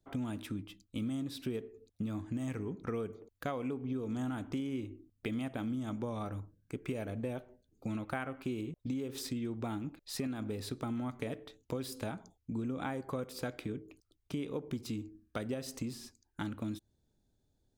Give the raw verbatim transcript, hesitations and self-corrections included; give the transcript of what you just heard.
tung acuc i Main Street nyo Nehru Road. Ka ulub yo meno atir pi mita mia aboro ki pyera adek kun ukato ki D F C U Bank, Sinabe Supermarket, Posta, Gulu High Court Circuit ki opici pa Justice and Cons